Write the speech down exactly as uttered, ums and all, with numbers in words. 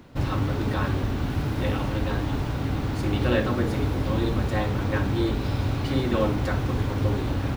ทำมันเป็นการในออกในการสิ่งนี้ก็เลยต้องเป็นสิ่งที่ผมต้องรีบมาแจ้งงานที่ที่โดนจับกดของตรงนี้